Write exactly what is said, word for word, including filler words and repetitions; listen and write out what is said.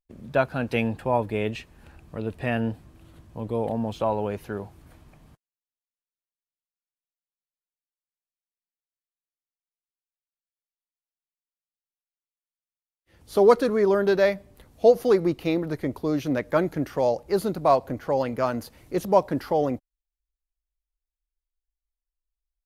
duck hunting twelve gauge, where the pen will go almost all the way through. So what did we learn today? Hopefully we came to the conclusion that gun control isn't about controlling guns, it's about controlling